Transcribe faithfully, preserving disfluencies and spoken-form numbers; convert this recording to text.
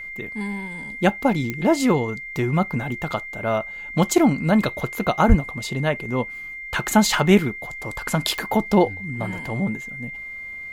て、うん、やっぱりラジオで上手くなりたかったら、もちろん何かコツがあるのかもしれないけど、たくさん喋ること、たくさん聞くことなんだと思うんですよね。